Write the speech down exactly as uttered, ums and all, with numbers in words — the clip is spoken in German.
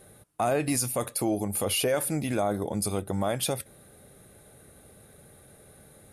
All diese Faktoren verschärfen die Lage unserer Gemeinschaft.